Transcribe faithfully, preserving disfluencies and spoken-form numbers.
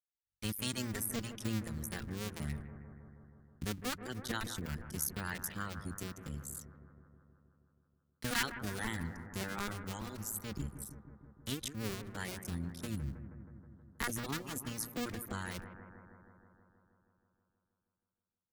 defeating the city kingdoms that ruled there. The book of Joshua describes how he did this. Throughout the land there are walled cities, each ruled by its own king. As long as these fortified